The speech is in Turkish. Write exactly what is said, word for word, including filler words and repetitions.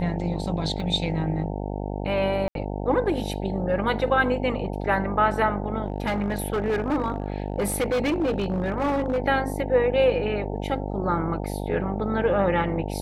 etkilendi yoksa başka bir şeyden mi? Ee, Onu da hiç bilmiyorum. Acaba neden etkilendim? Bazen bunu kendime soruyorum ama e, sebebini de bilmiyorum. Ama nedense böyle e, uçak kullanmak istiyorum. Bunları öğrenmek istiyorum.